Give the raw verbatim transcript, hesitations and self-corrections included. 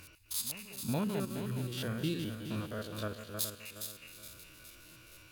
moja jumlisha mbili unapata tatu.